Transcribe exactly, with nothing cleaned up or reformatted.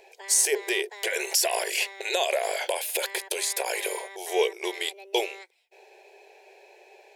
C D Kansai Nara Perfecto Style Volume um.